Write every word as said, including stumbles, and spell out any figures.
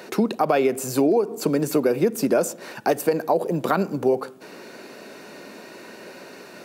tut aber jetzt so, zumindest suggeriert sie das, als wenn auch in Brandenburg